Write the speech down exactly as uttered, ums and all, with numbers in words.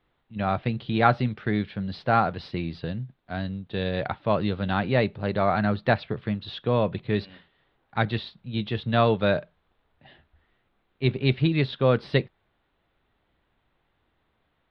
you know, I think he has improved from the start of the season. And uh, I thought the other night, yeah, he played all right, and I was desperate for him to score because I just, you just know that if if he just scored six